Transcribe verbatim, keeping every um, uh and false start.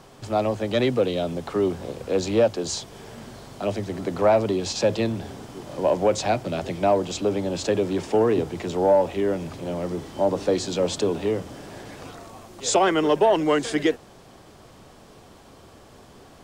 And I don't think anybody on the crew as yet is, I don't think the, the gravity is set in of, of what's happened. I think now we're just living in a state of euphoria because we're all here and, you know, every, all the faces are still here. Simon Le Bon won't forget